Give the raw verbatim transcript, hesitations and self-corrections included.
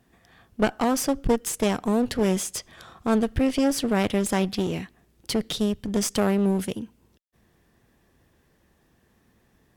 but also puts their own twist on the previous writer's idea to keep the story moving.